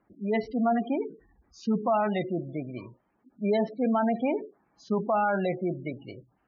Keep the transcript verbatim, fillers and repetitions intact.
EST মানে কি superlative degree EST মানে কি সুপারলেটিভ ডিগ্রি